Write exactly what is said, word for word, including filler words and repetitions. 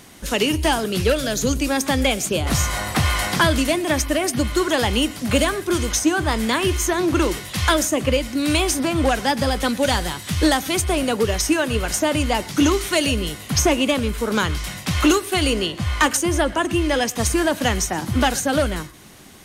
Oferir-te el millor en les últimes tendències. El divendres tres d'octubre a la nit, gran producció de Night Sun Group, el secret més ben guardat de la temporada. La festa inauguració aniversari de Club Fellini. Seguirem informant. Club Fellini, accés al pàrquing de l'Estació de França, Barcelona.